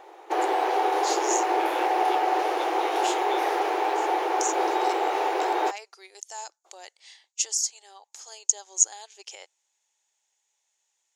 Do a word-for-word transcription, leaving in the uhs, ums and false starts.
I agree with that, but just, you know, play devil's advocate.